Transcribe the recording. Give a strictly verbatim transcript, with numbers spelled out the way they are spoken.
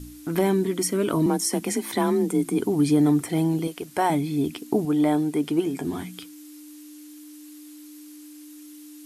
Vem brydde sig väl om att söka sig fram dit i ogenomtränglig, bergig, oländig vildmark?